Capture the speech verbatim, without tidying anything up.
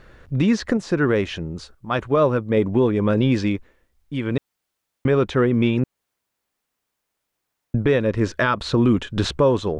These considerations might well have made William uneasy, even if military means had been at his absolute disposal.